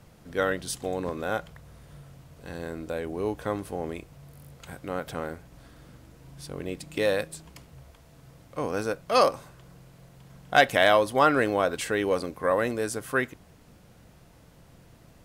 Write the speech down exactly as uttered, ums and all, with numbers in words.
going to spawn on that, and they will come for me at night time. So we need to get... Oh, there's a... Oh! Okay, I was wondering why the tree wasn't growing. There's a freak...